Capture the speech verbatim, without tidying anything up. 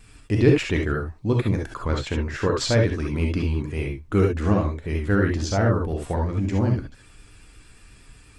A ditch digger, looking at the question short-sightedly, may deem a good drunk a very desirable form of enjoyment.